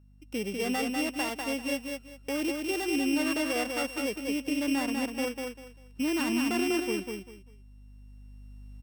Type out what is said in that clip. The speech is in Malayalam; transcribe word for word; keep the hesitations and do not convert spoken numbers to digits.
തിരികെ നൽകിയ പാക്കേജ് ഒരിക്കലും നിങ്ങളുടെ വെയർഹൗസിൽ എത്തിയിട്ടില്ലെന്ന് അറിഞ്ഞപ്പോൾ ഞാൻ അമ്പരന്ന് പോയി.